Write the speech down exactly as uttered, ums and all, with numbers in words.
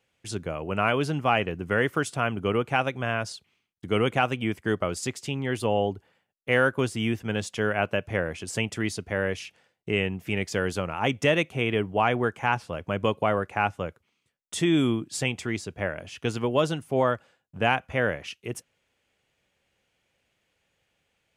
years ago, when I was invited the very first time to go to a Catholic Mass, to go to a Catholic youth group, I was sixteen years old. Eric was the youth minister at that parish, at Saint Teresa Parish in Phoenix, Arizona. I dedicated Why We're Catholic, my book, Why We're Catholic, to Saint Teresa Parish, because if it wasn't for that parish, it's